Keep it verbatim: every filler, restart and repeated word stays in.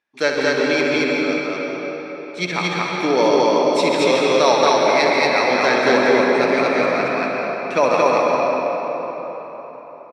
在在努力的机场坐汽车到到海边，然后再坐这个三条跳跳跳。